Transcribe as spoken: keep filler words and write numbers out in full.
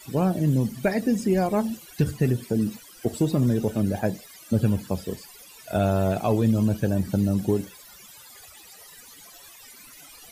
وإنه بعد الزيارة تختلف، وخصوصا لما يروحون لحد مثل متخصص أو إنه مثلا خلنا نقول